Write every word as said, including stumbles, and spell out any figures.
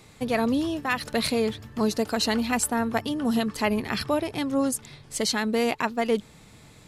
گرامی وقت بخیر، مژده کاشانی هستم و این مهمترین اخبار امروز سه‌شنبه اول